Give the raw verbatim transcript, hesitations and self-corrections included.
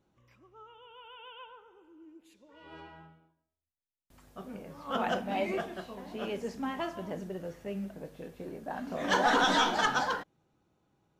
Okay, it's quite amazing. She is. This, my husband has a bit of a thing for the Churchillian band.